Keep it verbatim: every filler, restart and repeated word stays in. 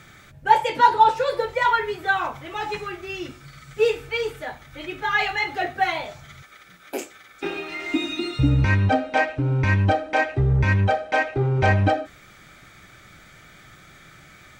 Bah c'est pas grand chose de bien reluisant, c'est moi qui vous le dis. Fils-fils, c'est du pareil au même que le père.